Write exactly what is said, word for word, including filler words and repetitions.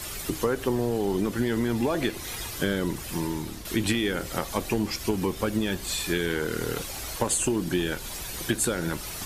Поэтому, например, в Минблаге э, идея о том, чтобы поднять э, пособие специально